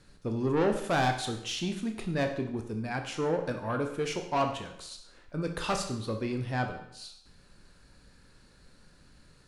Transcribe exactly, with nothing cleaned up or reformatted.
The literal facts are chiefly connected with the natural and artificial objects and the customs of the inhabitants.